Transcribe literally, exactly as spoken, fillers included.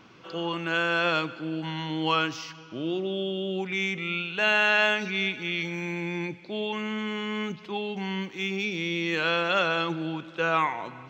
خلقناكم واشكروا لله إن كنتم إياه تعبدون.